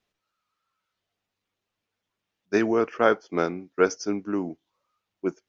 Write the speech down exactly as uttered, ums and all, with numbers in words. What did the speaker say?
They were tribesmen dressed in blue, with